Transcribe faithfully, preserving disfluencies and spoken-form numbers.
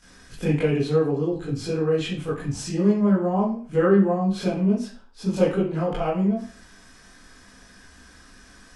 Think I deserve a little consideration for concealing my wrong, very wrong sentiments, since I couldn't help having them?